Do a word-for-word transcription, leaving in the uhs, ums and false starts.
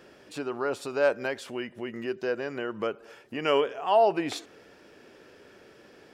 To the rest of that next week, we can get that in there. But, you know, all these